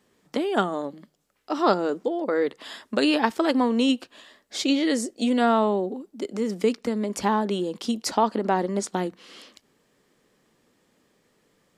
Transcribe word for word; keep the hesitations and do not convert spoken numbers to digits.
Damn. Oh, Lord. But yeah, I feel like Monique, she just, you know, th- this victim mentality and keep talking about it. And it's like,